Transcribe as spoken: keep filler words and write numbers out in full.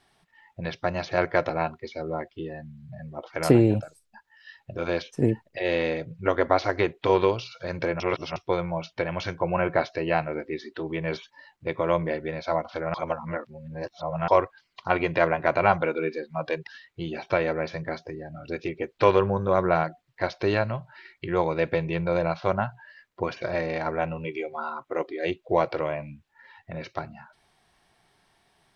en España sea el catalán que se habla aquí en, en Barcelona, en Sí, Cataluña. Entonces, sí, eh, lo que pasa que todos entre nosotros nos podemos, tenemos en común el castellano, es decir, si tú vienes de Colombia y vienes a Barcelona, bueno, a lo mejor alguien te habla en catalán, pero tú le dices no te, y ya está, y habláis en castellano. Es decir, que todo el mundo habla castellano y luego, dependiendo de la zona, pues eh, hablan un idioma propio. Hay cuatro en, en España.